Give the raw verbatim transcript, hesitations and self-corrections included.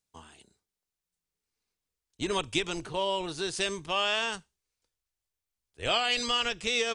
mine. You know what Gibbon calls this empire? The Iron Monarchy of